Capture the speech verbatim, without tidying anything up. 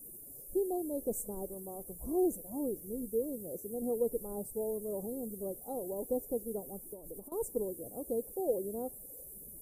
he may make a snide remark of, why is it always me doing this? And then he'll look at my swollen little hands and be like, oh, well, that's because we don't want you going to the hospital again. Okay, cool, you know.